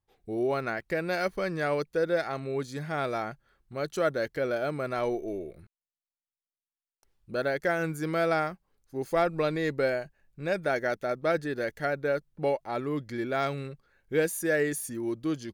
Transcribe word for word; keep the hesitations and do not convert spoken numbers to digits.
wòwɔ nake ne eƒe nyawo te ɖe amewo dzi hã la, metsɔa ɖeke le eme na wo o. Gbe ɖeka ŋdi me la, fofoa gblɔ nɛ be neda gatagbadzɛ ɖeka ɖe kpɔ alo gli la ŋu ɣe sia ɣi si wòdo dziku